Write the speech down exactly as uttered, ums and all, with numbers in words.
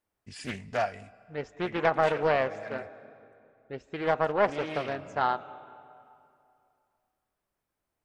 Sì, dai. Vestiti da Far West. Vestiti da Far West sto pensando.